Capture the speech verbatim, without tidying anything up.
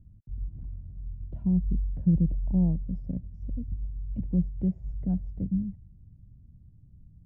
Toffee coated all the surfaces. It was disgustingly